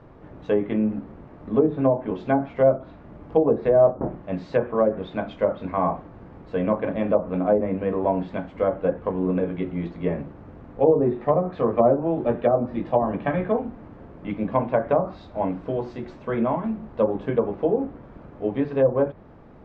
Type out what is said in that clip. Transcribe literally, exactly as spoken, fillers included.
So you can loosen off your snap straps, pull this out and separate the snap straps in half. So you're not going to end up with an eighteen metre long snap strap that probably will never get used again. All of these products are available at Garden City Tyre and Mechanical. You can contact us on four six three nine, two two four four or visit our website.